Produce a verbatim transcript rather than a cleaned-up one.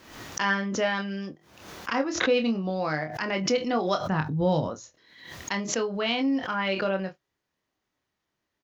And um, I was craving more, and I didn't know what that was. And so when I got on the